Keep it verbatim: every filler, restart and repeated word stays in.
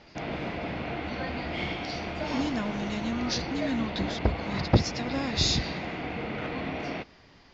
нина у меня не может ни минуты успокоить представляешь